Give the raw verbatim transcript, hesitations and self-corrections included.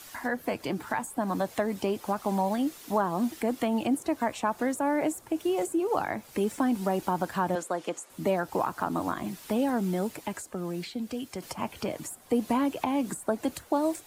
perfect impress them on the third date guacamole? Well, good thing Instacart shoppers are as picky as you are. They find ripe avocados like it's their guac on the line. They are milk expiration date detectives. They bag eggs like the twelve